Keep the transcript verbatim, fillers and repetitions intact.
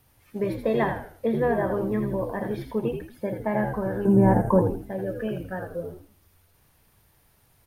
Bestela, ez badago inongo arriskurik zertarako egin beharko litzaioke enkargua.